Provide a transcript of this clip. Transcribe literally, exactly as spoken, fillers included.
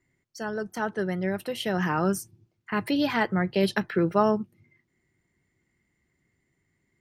So I looked out the window of the show house, happy he had mortgage approval.